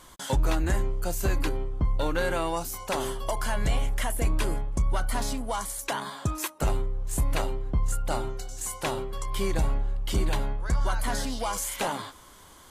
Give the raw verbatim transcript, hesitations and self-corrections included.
お金稼ぐ俺らはスター。お金稼ぐ私はスター。スタースタースタースターキラキラ私はスター。